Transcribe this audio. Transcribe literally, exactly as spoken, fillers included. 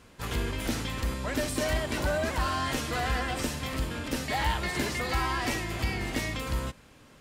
When they said you were high class, that was just a lie.